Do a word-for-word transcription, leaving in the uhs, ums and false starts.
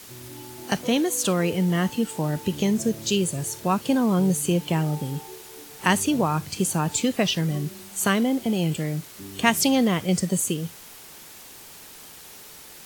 A famous story in Matthew four begins with Jesus walking along the Sea of Galilee. As he walked, he saw two fishermen, Simon and Andrew, casting a net into the sea.